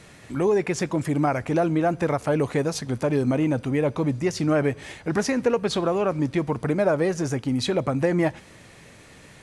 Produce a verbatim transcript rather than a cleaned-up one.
Luego de que se confirmara que el almirante Rafael Ojeda, secretario de Marina, tuviera COVID diecinueve, el presidente López Obrador admitió por primera vez desde que inició la pandemia